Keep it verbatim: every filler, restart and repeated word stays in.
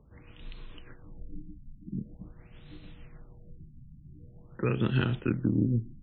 Doesn't have to be